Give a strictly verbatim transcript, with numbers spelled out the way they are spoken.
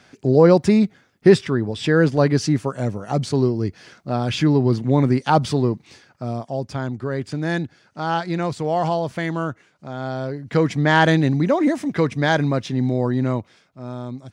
Loyalty, history will share his legacy forever. Absolutely. Uh, Shula was one of the absolute uh, all-time greats. And then, uh, you know, so our Hall of Famer, uh, Coach Madden, and we don't hear from Coach Madden much anymore. You know, um, I